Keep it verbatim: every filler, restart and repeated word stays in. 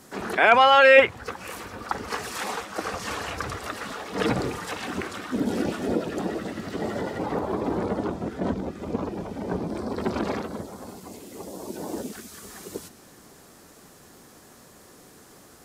Eh, Mallory!